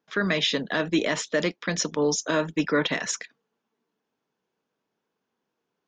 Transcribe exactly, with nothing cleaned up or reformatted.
affirmation of the aesthetic principles of the grotesque.